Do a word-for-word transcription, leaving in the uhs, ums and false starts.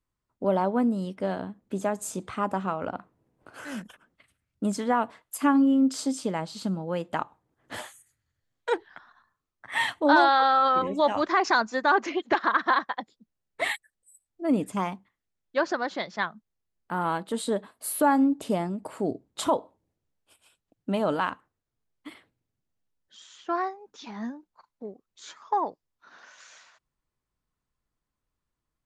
我来问你一个比较奇葩的，好了，嗯，你知道苍蝇吃起来是什么味道？我问过呃，我不学校，太想知道这个答案。那你猜有什么选项？啊、就是酸甜苦臭，没有辣。酸甜苦臭。